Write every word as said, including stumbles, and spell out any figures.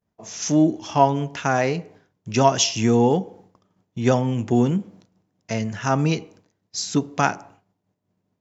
Foo Hong Tatt, George Yeo Yong Boon and Hamid Supaat